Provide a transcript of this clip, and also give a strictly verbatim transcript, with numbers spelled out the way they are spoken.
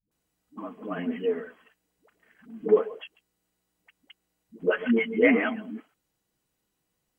on planet Earth. But letting it down